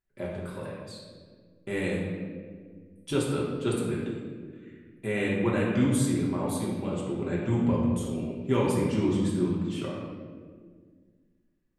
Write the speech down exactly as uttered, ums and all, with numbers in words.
epic class. And just a just an idiot. And when I do see him, I don't see him much, but when I do bump into him, he always enjoys you still looking sharp.